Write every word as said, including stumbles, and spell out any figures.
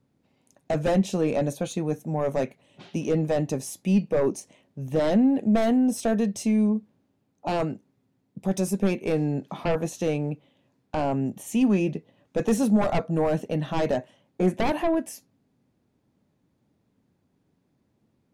eventually, and especially with more of like the invent of speedboats, then men started to um, participate in harvesting um, seaweed, but this is more up north in Haida. Is that how it's